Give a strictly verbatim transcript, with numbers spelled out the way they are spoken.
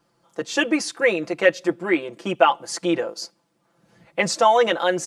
that should be screened to catch debris and keep out mosquitoes. Installing an unseen